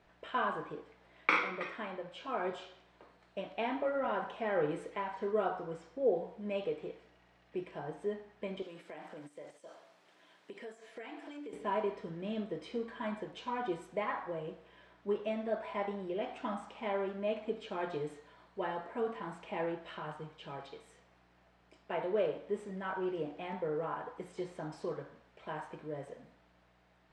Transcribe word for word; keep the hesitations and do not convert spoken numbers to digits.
positive, and the kind of charge an amber rod carries after rubbed with wool, negative, because Benjamin Franklin says so. Because Franklin decided to name the two kinds of charges that way, we end up having electrons carry negative charges while protons carry positive charges. By the way, this is not really an amber rod, it's just some sort of plastic resin.